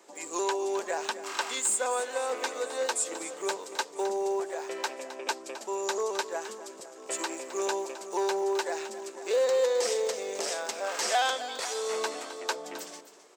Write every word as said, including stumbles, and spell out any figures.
we older. This our love, we go there till we grow older, older, till we grow older. Yeah, yeah, yeah.